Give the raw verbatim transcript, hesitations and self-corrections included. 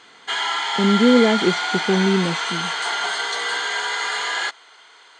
And real life is frequently messy.